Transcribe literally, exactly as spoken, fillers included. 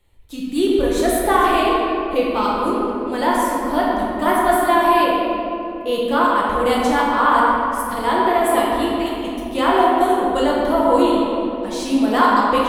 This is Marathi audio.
किती प्रशस्त आहे हे पाहून मला सुखद धक्काच बसला आहे. एका आठवड्याच्या आत स्थलांतरासाठी ते इतक्या लवकर उपलब्ध होईल अशी मला अपेक्षा